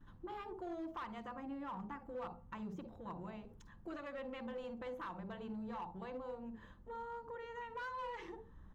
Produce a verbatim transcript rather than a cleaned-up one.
แม่งกูฝันอยากจะไปนิวยอร์กแต่กูแบบอายุสิบขวบเว้ยกูจะไปเป็นเมเบลีนเป็นสาวเมเบลีนนิวยอร์กเว้ยมึงมึงกูดีใจมากเลย